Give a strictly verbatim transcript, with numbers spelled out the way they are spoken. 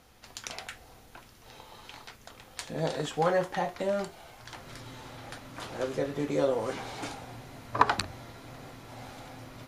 So that is one I've packed down. Now we got to do the other one.